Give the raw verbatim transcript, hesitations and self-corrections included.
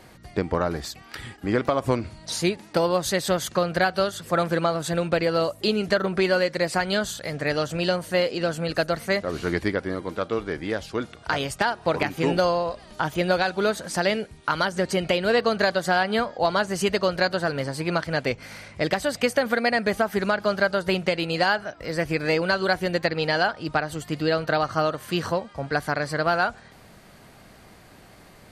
temporales. Miguel Palazón. Sí, todos esos contratos fueron firmados en un periodo ininterrumpido de tres años, entre dos mil once y dos mil catorce. Claro, eso quiere decir que ha tenido contratos de días sueltos. Ahí está, porque Por haciendo, haciendo cálculos salen a más de ochenta y nueve contratos al año o a más de siete contratos al mes, así que imagínate. El caso es que esta enfermera empezó a firmar contratos de interinidad, es decir, de una duración determinada y para sustituir a un trabajador fijo con plaza reservada.